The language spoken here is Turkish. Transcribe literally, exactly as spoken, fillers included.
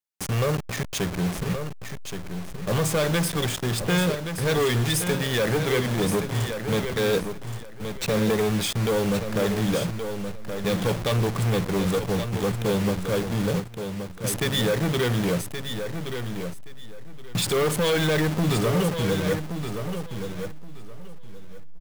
şut çekiyorsun, şut çekiyorsun. Ama serbest vuruşta işte her oyuncu istediği yerde durabiliyor. dokuz metre çemberin dışında olmak kaydıyla, yani toptan dokuz metre uzak uzakta olmak kaydıyla istediği yerde durabiliyor. İstediği yerde durabiliyor. İşte o fauller yapıldığı zaman o kullanılıyor.